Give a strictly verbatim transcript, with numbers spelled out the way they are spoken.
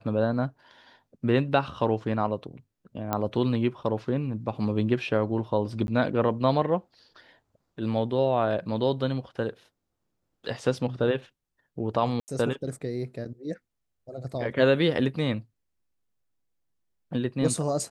احنا بدأنا بنذبح خروفين على طول. يعني على طول نجيب خروفين نذبحهم، ما بنجيبش عجول خالص. جبناه جربناه مرة. الموضوع موضوع الضاني مختلف، إحساس مختلف وطعم احساس مختلف. مختلف كايه كتذبيح ولا ك- كطعم؟ كذبيح الاتنين. الاتنين بص، هو طبعا.